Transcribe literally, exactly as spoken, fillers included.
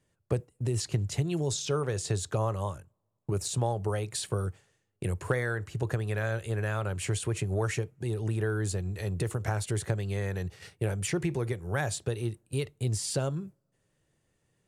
But this continual service has gone on with small breaks for, you know, prayer and people coming in, out, in and out. I'm sure switching worship leaders and, and different pastors coming in. And, you know, I'm sure people are getting rest, but it, it in some